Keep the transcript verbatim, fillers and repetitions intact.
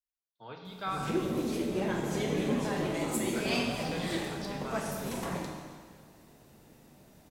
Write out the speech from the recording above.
我依家係